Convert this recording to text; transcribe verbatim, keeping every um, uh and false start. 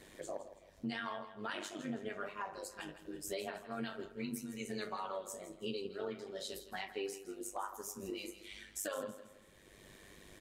yourself. Now, my children have never had those kind of foods. They have grown up with green smoothies in their bottles and eating really delicious plant-based foods, lots of smoothies. So